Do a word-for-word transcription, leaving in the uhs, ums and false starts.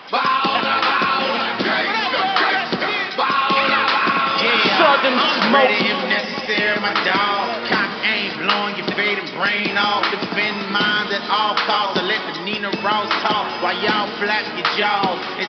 Southern smoke. If necessary, my dog. Cock ain't blowing your faded brain off. Defend mine at all costs. I let the Nina Ross talk while y'all flap your jaws.